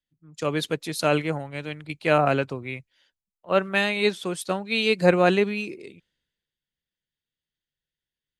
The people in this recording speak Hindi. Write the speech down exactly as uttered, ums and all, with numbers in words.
चौबीस पच्चीस साल के होंगे तो इनकी क्या हालत होगी। और मैं ये सोचता हूँ कि ये घर वाले भी